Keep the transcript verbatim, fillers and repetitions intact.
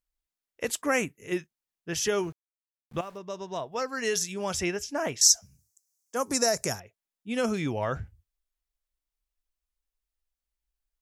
It's great. It, the show, blah, blah, blah, blah, blah. Whatever it is that you want to say that's nice. Don't be that guy. You know who you are.